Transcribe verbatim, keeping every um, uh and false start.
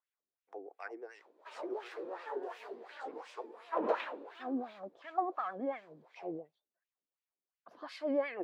뭐 아니면 지금 아무것도 안 해요. 사실은